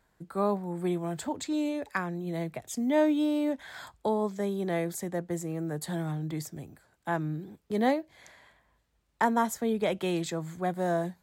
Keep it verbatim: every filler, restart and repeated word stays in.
girl will really want to talk to you and, you know, get to know you, or they, you know, say they're busy and they turn around and do something, um, you know, and that's where you get a gauge of whether